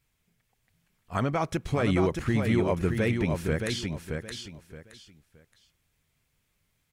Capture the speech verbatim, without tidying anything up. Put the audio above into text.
I'm about to play you a preview of the vaping fix.